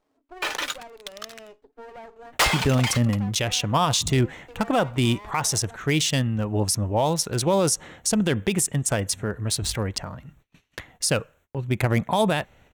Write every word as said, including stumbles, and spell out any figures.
Billington and Jess Shamash to talk about the process of creation, the Wolves on the Walls, as well as some of their biggest insights for immersive storytelling. So we'll be covering all that